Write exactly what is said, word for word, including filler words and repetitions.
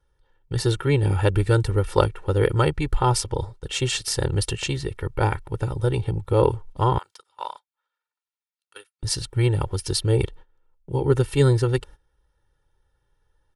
Missus Greenough had begun to reflect whether it might be possible that she should send Mister Cheesacre back without letting him go on to the Hall. But if Missus Greenough was dismayed, what were the feelings of the